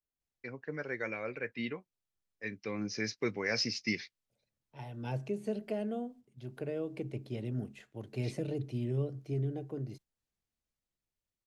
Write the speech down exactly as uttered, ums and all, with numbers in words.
consejo que me regalaba el retiro, entonces pues voy a asistir. Además que es cercano, yo creo que te quiere mucho, porque ese retiro tiene una condición.